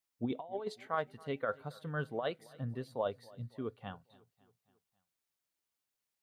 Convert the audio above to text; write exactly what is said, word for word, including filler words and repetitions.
We always try to take our customers' likes and dislikes into account.